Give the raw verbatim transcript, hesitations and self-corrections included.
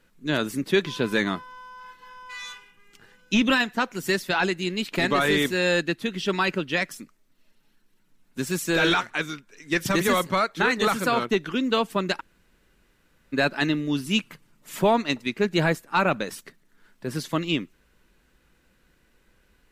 Ja, das ist ein türkischer Sänger. Ibrahim Tatlıses, für alle, die ihn nicht kennen, Ibrahim. Das ist äh, der türkische Michael Jackson. Das ist, äh, lach, also jetzt habe ich aber ein paar Nein, das ist auch der Gründer von der... Der hat eine Musikform entwickelt, die heißt Arabesk. Das ist von ihm.